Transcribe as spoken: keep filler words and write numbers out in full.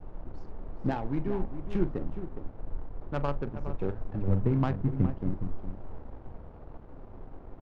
Now, we do two things about the visitor and what they might be thinking.